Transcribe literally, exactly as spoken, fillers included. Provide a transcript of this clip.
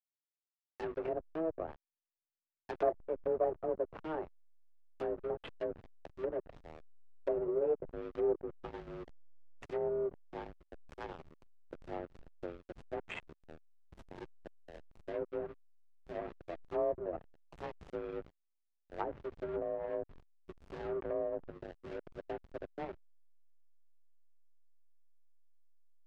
And we had a program. And that's what we went over time. As much as a minute ago, they really do find ten times the time because of the reception of the program and the problem of taxes, licensing laws, sound laws, and that made the best of the thing.